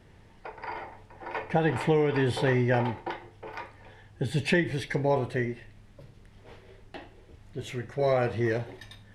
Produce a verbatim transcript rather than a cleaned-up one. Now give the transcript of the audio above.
Cutting fluid is the um, is the cheapest commodity that's required here.